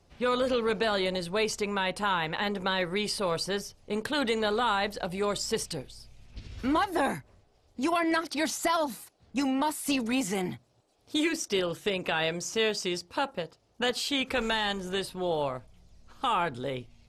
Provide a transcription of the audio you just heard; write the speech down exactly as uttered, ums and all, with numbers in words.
Your little rebellion is wasting my time and my resources, including the lives of your sisters. Mother! You are not yourself! You must see reason. You still think I am Cersei's puppet, that she commands this war? Hardly.